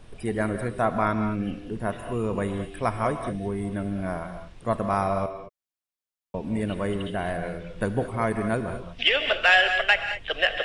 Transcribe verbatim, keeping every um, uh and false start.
chia giang được ta ban được thật vừa vậy là hỏi chỉ mùi nâng rót bà miền ở vậy đại từ bốc hơi rồi nói vậy.